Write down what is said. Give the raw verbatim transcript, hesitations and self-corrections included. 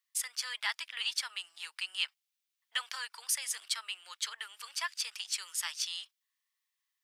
sân chơi đã tích lũy cho mình nhiều kinh nghiệm, đồng thời cũng xây dựng cho mình một chỗ đứng vững chắc trên thị trường giải trí.